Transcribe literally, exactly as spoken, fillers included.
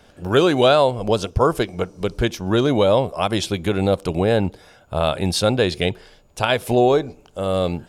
really well. It wasn't perfect, but but pitched really well. Obviously good enough to win uh, in Sunday's game. Ty Floyd, um,